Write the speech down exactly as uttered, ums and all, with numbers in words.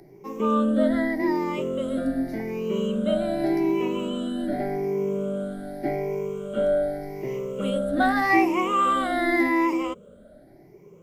all that I've been dreaming, with my